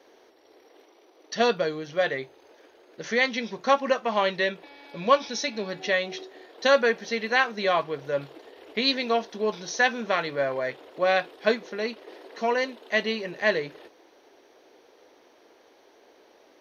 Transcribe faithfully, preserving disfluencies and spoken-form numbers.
Turbo was ready. The three engines were coupled up behind him, and once the signal had changed, Turbo proceeded out of the yard with them, heaving off towards the Severn Valley Railway, where, hopefully, Colin, Eddie and Ellie